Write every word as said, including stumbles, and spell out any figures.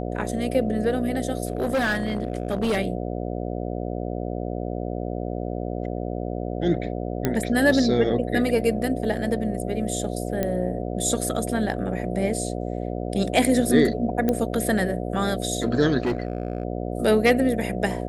عشان هي كانت بالنسبه لهم هنا شخص اوفر عن الطبيعي. ممكن, ممكن. بس ندى بالنسبه لي سامجه جدا, فلا ندى بالنسبه لي مش شخص مش شخص اصلا, لا ما بحبهاش يعني. اخر شخص ممكن بحبه في القصه ندى, ما اعرفش بتعمل كيك بجد مش بحبها.